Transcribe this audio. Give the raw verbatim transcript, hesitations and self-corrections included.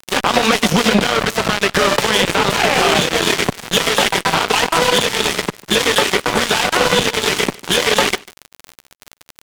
I'ma make these women nervous around their girlfriends. I like to lick it, lick it, lick it, lick it. I like to lick it, lick it, lick it, lick it. We like to lick it, lick it, lick it, lick it.